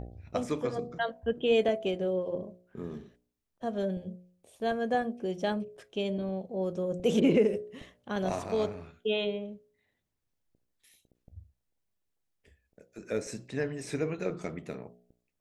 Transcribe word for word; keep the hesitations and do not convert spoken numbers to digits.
あ、そっかそっか。ジャンプ系だけど、うん。多分、スラムダンクジャンプ系の王道っていうあの、スポーツあ系、ーあ、すちなみにスラムダンクは見たの？